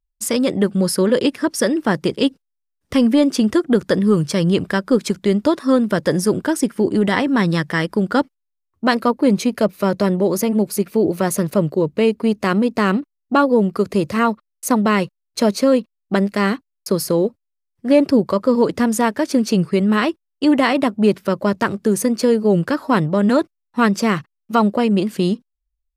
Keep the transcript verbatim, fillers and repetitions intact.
sẽ nhận được một số lợi ích hấp dẫn và tiện ích. Thành viên chính thức được tận hưởng trải nghiệm cá cược trực tuyến tốt hơn và tận dụng các dịch vụ ưu đãi mà nhà cái cung cấp. Bạn có quyền truy cập vào toàn bộ danh mục dịch vụ và sản phẩm của P Q tám mươi tám, bao gồm cược thể thao, sòng bài, trò chơi, bắn cá, xổ số. Game thủ có cơ hội tham gia các chương trình khuyến mãi, ưu đãi đặc biệt và quà tặng từ sân chơi gồm các khoản bonus, hoàn trả, vòng quay miễn phí.